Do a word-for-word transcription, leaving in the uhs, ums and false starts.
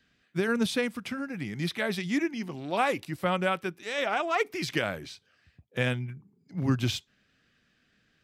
they're in the same fraternity. And these guys that you didn't even like, you found out that, hey, I like these guys. And we're just